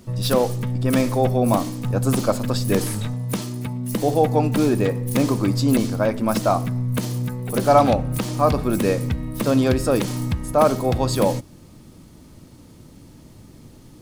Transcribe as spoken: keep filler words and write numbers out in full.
自称イケメン広報マン八塚聡です。広報コンクールで全国いちいに輝きました。これからもハードフルで人に寄り添い伝わる広報誌を